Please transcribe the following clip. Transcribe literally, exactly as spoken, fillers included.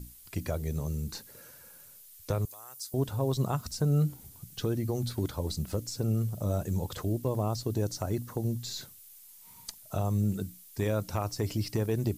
gegangen. Und dann war zweitausendachtzehn, Entschuldigung, zweitausendvierzehn, äh, im Oktober war so der Zeitpunkt, ähm, der tatsächlich der Wendepunkt